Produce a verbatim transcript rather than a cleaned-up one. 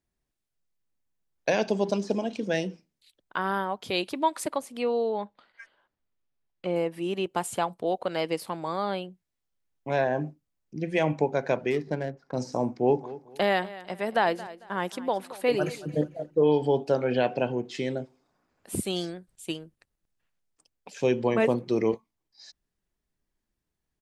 É, eu tô voltando semana que vem. Ah, ok. Que bom que você conseguiu é, vir e passear um pouco, né? Ver sua mãe. É, aliviar um pouco a cabeça, né? Descansar um pouco. É, é verdade. Ai, que bom, fico Semana feliz. que vem eu tô voltando já pra rotina. Sim, sim. Foi bom Mas enquanto durou.